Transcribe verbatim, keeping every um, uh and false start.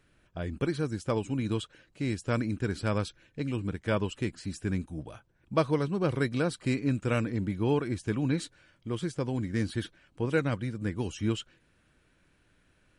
a empresas de Estados Unidos que están interesadas en los mercados que existen en Cuba. Bajo las nuevas reglas que entran en vigor este lunes, los estadounidenses podrán abrir negocios